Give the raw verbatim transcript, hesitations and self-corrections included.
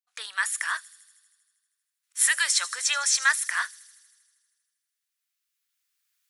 っていますか？すぐ食事をしますか？